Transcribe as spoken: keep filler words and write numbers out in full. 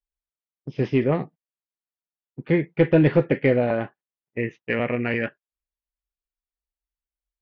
¿Has sido? ¿Qué, qué tan lejos te queda este Barra Navidad?